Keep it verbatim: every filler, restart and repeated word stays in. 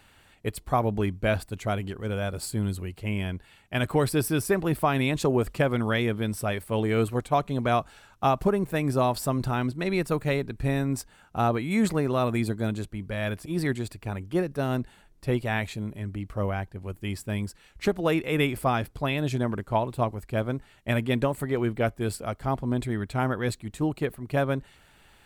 it's probably best to try to get rid of that as soon as we can. And of course, this is Simply Financial with Kevin Ray of Insight Folios. We're talking about uh, putting things off sometimes. Maybe it's okay, it depends. Uh, but usually a lot of these are going to just be bad. It's easier just to kind of get it done, take action, and be proactive with these things. eight eight eight, eight eight five, P L A N is your number to call to talk with Kevin. And again, don't forget we've got this uh, complimentary retirement rescue toolkit from Kevin.